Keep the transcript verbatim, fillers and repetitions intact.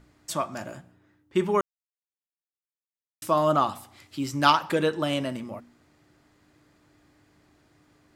swap meta. People were falling off. He's not good at lane anymore.